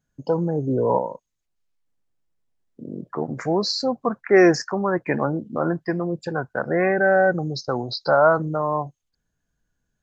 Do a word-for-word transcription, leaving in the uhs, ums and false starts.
medio mm, confuso porque es como de que no, no le entiendo mucho la carrera, no me está gustando.